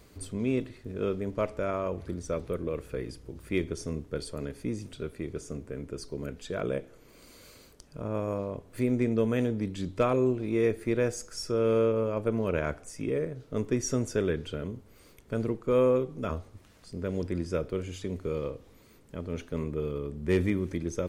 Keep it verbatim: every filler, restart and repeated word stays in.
Mulțumiri din partea utilizatorilor Facebook, fie că sunt persoane fizice, fie că sunt entități comerciale. Fiind din domeniul digital, e firesc să avem o reacție, întâi să înțelegem, pentru că, da, suntem utilizatori și știm că atunci când devii utilizator,